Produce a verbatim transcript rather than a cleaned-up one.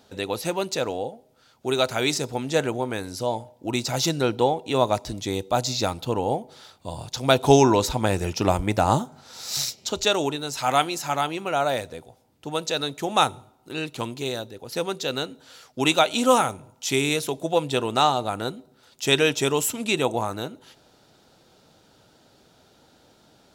되고, 세 번째로 우리가 다윗의 범죄를 보면서 우리 자신들도 이와 같은 죄에 빠지지 않도록 정말 거울로 삼아야 될 줄 압니다. 첫째로 우리는 사람이 사람임을 알아야 되고, 두 번째는 교만을 경계해야 되고, 세 번째는 우리가 이러한 죄에서 고범죄로 나아가는, 죄를 죄로 숨기려고 하는